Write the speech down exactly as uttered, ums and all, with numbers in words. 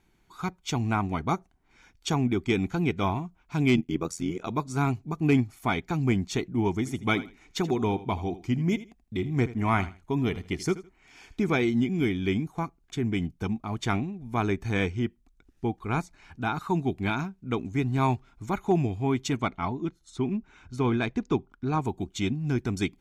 khắp trong Nam ngoài Bắc. Trong điều kiện khắc nghiệt đó, hàng nghìn y bác sĩ ở Bắc Giang, Bắc Ninh phải căng mình chạy đua với dịch bệnh trong bộ đồ bảo hộ kín mít đến mệt nhoài, có người đã kiệt sức. Tuy vậy, những người lính khoác trên mình tấm áo trắng và lời thề Hippocrates đã không gục ngã, động viên nhau, vắt khô mồ hôi trên vạt áo ướt sũng, rồi lại tiếp tục lao vào cuộc chiến nơi tâm dịch.